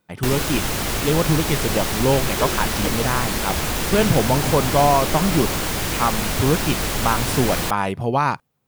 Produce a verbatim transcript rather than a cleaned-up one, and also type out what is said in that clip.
ธุรกิจเรียกว่าธุรกิจส่วนใหญ่ของโลกเนี่ยก็ขาดจีนไม่ได้ครับเพื่อนผมบางคนก็ต้องหยุดทำธุรกิจบางส่วนไปเพราะว่า